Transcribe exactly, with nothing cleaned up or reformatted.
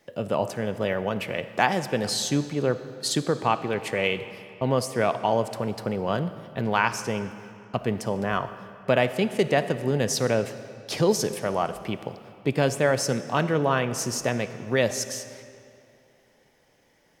of the alternative layer one trade. That has been a super, super popular trade almost throughout all of twenty twenty-one and lasting up until now. But I think the death of Luna sort of kills it for a lot of people because there are some underlying systemic risks